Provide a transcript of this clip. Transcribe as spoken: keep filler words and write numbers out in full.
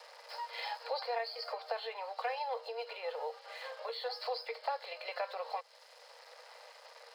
После российского вторжения в Украину эмигрировал. Большинство спектаклей, для которых он